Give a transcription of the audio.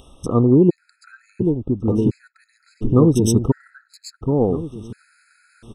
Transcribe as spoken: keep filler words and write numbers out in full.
is unwilling to believe, knows this at all.